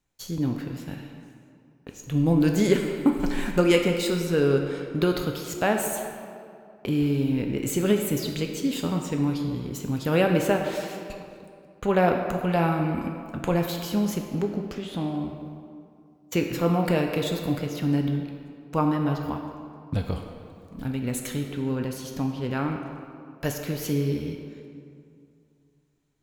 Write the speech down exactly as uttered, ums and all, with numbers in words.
Si, donc ça, tout le monde le dit. Donc il y a quelque chose d'autre qui se passe. Et c'est vrai que c'est subjectif, hein, c'est moi qui, c'est moi qui regarde, mais ça, pour la, pour la, pour la fiction, c'est beaucoup plus en, c'est vraiment quelque chose qu'on questionne à deux, voire même à trois. D'accord. Avec la script ou l'assistant qui est là, parce que c'est